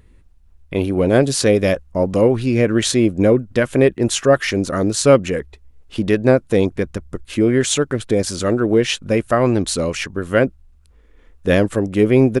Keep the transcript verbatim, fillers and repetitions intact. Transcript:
And he went on to say that although he had received no definite instructions on the subject, he did not think that the peculiar circumstances under which they found themselves should prevent them from giving the